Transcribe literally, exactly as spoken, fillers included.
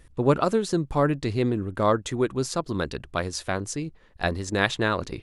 but what others imparted to him in regard to it was supplemented by his fancy and his nationality.